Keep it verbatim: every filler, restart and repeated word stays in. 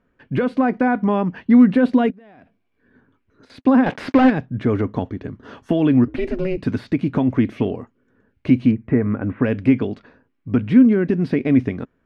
Just like that, Mom. You were just like that. Splat, splat, Jojo copied him, falling repeatedly to the sticky concrete floor. Kiki, Tim, and Fred giggled, but Junior didn't say anything